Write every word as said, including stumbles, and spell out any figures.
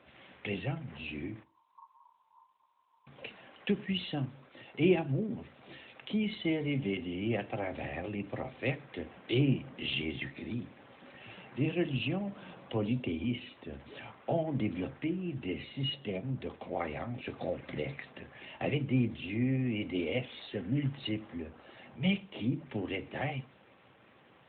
présente Dieu, tout-puissant et amour, qui s'est révélé à travers les prophètes et Jésus-Christ. Les religions polythéistes ont développé des systèmes de croyances complexes, avec des dieux et déesses multiples, mais qui pourraient être